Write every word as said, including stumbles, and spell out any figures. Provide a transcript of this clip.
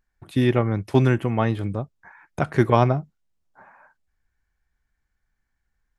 복지라면 돈을 좀 많이 준다? 딱 그거 하나?